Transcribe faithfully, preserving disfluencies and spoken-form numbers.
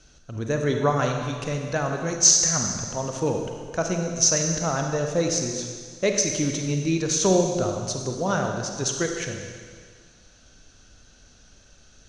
and with every rhyme he came down a great stamp upon a foot, cutting at the same time their faces, executing indeed a sword dance of the wildest description.